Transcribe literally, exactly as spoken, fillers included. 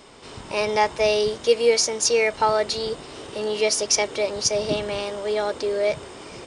and that they give you a sincere apology and you just accept it and you say, hey man, we all do it.